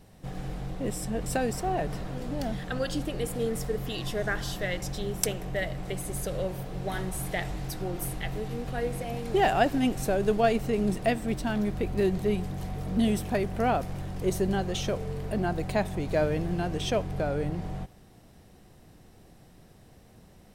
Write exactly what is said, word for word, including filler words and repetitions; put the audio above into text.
It's so sad. Yeah. And what do you think this means for the future of Ashford? Do you think that this is sort of one step towards everything closing? Yeah, I think so. The way things, every time you pick the, the newspaper up, it's another shop, another cafe going, another shop going.